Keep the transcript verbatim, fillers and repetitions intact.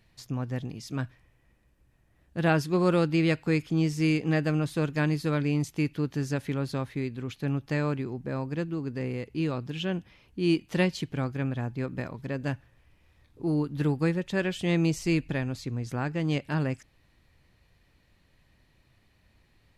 modernizma. Razgovor o Divjakoj knjizi nedavno su organizovali Institut za filozofiju i društvenu teoriju u Beogradu, gde je i održan i treći program Radio Beograda. U drugoj večerašnjoj emisiji prenosimo izlaganje Aleksandra